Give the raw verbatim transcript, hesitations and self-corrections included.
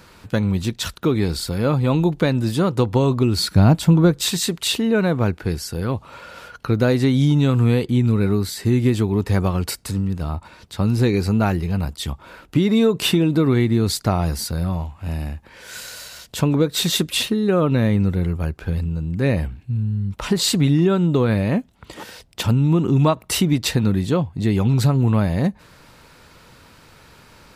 백뮤직 첫 곡이었어요. 영국 밴드죠. The Burgles가 천구백칠십칠 년에 발표했어요. 그러다 이제 이 년 후에 이 노래로 세계적으로 대박을 터뜨립니다. 전 세계에서 난리가 났죠. Video Killed the Radio Star였어요. 예. 천구백칠십칠 년에 이 노래를 발표했는데 음, 팔십일 년도에 전문 음악 티비 채널이죠. 이제 영상문화에